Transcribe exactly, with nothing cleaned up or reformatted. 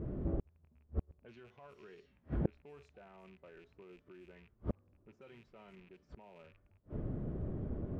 As your heart rate is forced down by your slowed breathing, the setting sun gets smaller.